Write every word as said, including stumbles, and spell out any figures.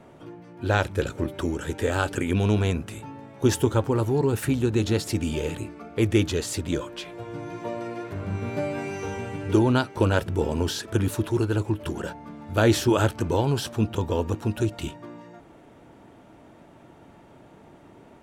L'arte, la cultura, i teatri, i monumenti. Questo capolavoro è figlio dei gesti di ieri e dei gesti di oggi. Dona con Art Bonus per il futuro della cultura. Vai su art bonus punto gov punto it.